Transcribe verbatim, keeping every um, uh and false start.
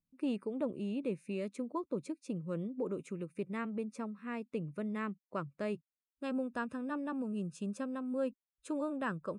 Kỳ cũng đồng ý để phía Trung Quốc tổ chức chỉnh huấn bộ đội chủ lực Việt Nam bên trong hai tỉnh Vân Nam, Quảng Tây. Ngày tám tháng năm năm một nghìn chín trăm năm mươi, Trung ương Đảng Cộng